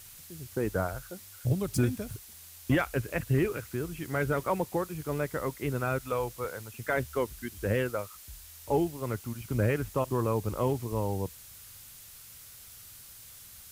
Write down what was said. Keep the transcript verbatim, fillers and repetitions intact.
Het is in twee dagen. honderdtwintig? Dus, ja, het is echt heel erg veel. Dus je, maar ze zijn ook allemaal kort, dus je kan lekker ook in en uitlopen. En als je een kaartje koopt, kun je dus de hele dag overal naartoe. Dus je kunt de hele stad doorlopen en overal wat